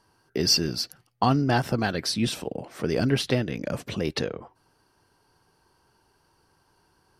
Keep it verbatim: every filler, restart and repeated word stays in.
is his On Mathematics Useful for the Understanding of Plato.